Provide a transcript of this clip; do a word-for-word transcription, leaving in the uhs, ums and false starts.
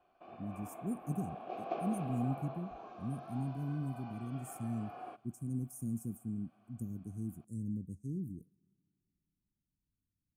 We just, look, again, I'm not blaming people. I'm not, I'm not blaming everybody. I'm just saying we're trying to make sense of human dog behavior, animal behavior.